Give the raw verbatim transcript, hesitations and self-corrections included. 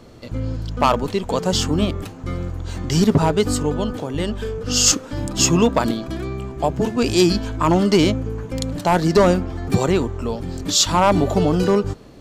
পার্বতীর কথা শুনে ধীরভাবে শ্রবণ করলেন সুলোপানি। অপূর্ব এই আনন্দে তার হৃদয় ভরে উঠল। সারা মুখমণ্ডল